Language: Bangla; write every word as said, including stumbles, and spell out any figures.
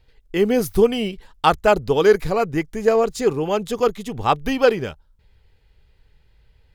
এমএস ধোনি আর তাঁর দলের খেলা দেখতে যাওয়ার চেয়ে রোমাঞ্চকর কিছু ভাবতেই পারি না!